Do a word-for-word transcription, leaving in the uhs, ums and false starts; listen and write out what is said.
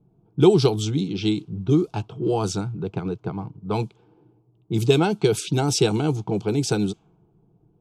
Là, aujourd'hui, j'ai deux à trois ans de carnet de commandes. Donc, évidemment que financièrement, vous comprenez que ça nous